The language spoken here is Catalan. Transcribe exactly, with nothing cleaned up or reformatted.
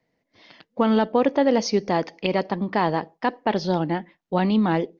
Quan la porta de la ciutat era tancada, cap persona o animal